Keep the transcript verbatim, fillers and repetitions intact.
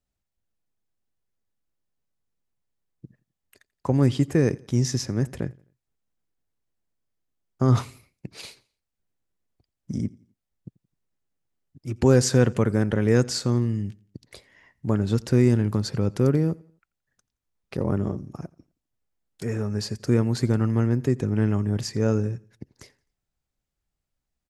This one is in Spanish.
¿Cómo dijiste? ¿quince semestres? Ah, y, y puede ser, porque en realidad son, bueno, yo estoy en el conservatorio, que bueno, a- es donde se estudia música normalmente, y también en la universidad de,